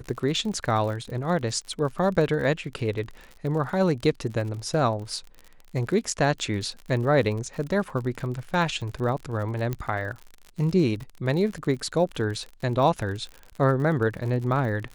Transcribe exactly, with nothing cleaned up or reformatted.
the Grecian scholars and artists were far better educated and more highly gifted than themselves, and Greek statues and writings had therefore become the fashion throughout the Roman Empire. Indeed, many of the Greek sculptors and authors are remembered and admired